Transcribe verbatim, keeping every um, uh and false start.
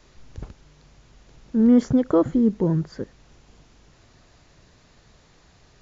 мясников японцы